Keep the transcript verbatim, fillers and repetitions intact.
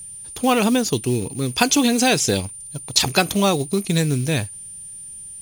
통화를 하면서도 판촉 행사였어요. 잠깐 통화하고 끊긴 했는데